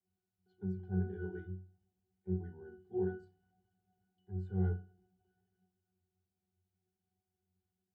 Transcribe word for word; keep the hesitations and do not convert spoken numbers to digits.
spent some time in Italy, and we were in Florence. And so I